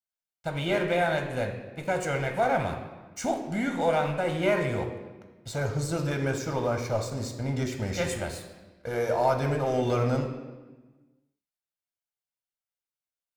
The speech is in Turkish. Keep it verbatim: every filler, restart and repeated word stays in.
Tabii yer beyan edilen birkaç örnek var ama çok büyük oranda yer yok. Mesela Hızır diye meşhur olan şahsın isminin geçmeyişi. Geçmez. Ee, Adem'in oğullarının